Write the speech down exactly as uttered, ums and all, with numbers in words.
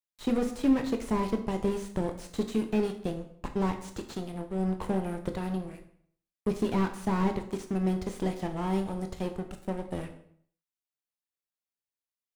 She was too much excited by these thoughts to do anything but light stitching in a warm corner of the dining room, with the outside of this momentous letter lying on the table before her.